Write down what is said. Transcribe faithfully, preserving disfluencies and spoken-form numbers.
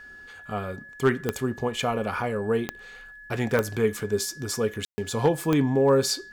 uh, three the three-point shot at a higher rate. I think that's big for this this Lakers team. So hopefully Morris